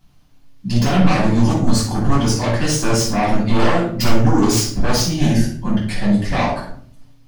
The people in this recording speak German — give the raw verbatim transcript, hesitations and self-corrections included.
Die damalige Rhythmusgruppe des Orchesters waren er, John Lewis, Percy Heath und Kenny Clarke.